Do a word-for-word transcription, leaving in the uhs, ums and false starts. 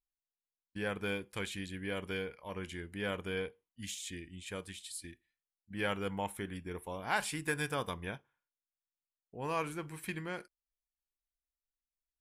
Bir yerde taşıyıcı, bir yerde aracı, bir yerde işçi, inşaat işçisi, bir yerde mafya lideri falan. Her şeyi denedi adam ya. Onun haricinde bu filme